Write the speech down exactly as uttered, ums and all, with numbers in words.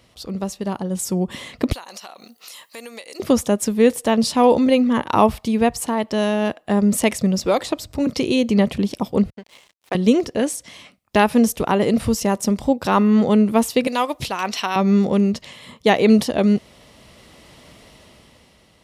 und was wir da alles so geplant haben. Wenn du mehr Infos dazu willst, dann schau unbedingt mal auf die Webseite ähm, sex workshops punkt de, die natürlich auch unten verlinkt ist. Da findest du alle Infos ja zum Programm und was wir genau geplant haben und ja eben ähm,